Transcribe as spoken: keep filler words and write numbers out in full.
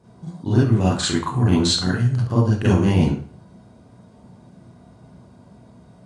LibriVox recordings are in the public domain.